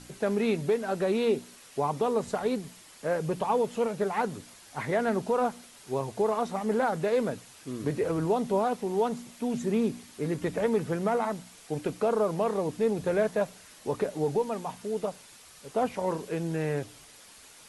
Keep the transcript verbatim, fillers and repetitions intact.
التمرين بين اجاييه وعبد الله السعيد بتعوض سرعه العدل. احيانا الكره والكره اسرع من اللاعب دائما، الوان تو هات والوان تو ثري اللي بتتعمل في الملعب وبتتكرر مره واثنين وثلاثه وجمل محفوظه، تشعر ان